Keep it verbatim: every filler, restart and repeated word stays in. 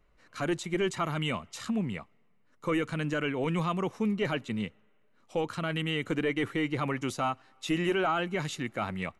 가르치기를 잘하며 참으며 거역하는 자를 온유함으로 훈계할지니 혹 하나님이 그들에게 회개함을 주사 진리를 알게 하실까 하며